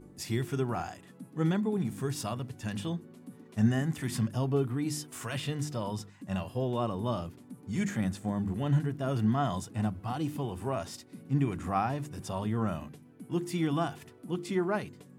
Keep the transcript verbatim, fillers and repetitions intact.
is here for the ride. Remember when you first saw the potential? And then through some elbow grease, fresh installs, and a whole lot of love, you transformed one hundred thousand miles and a body full of rust into a drive that's all your own. Look to your left, look to your right.